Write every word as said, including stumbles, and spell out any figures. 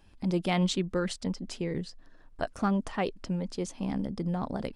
and again she burst into tears, but clung tight to Mitya's hand and did not let it